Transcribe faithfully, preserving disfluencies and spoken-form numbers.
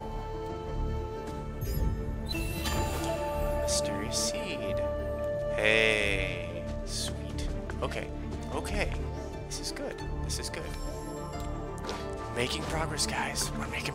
Mysterious seed. Hey, sweet. Okay, okay. This is good. This is good. Making progress, guys. We're making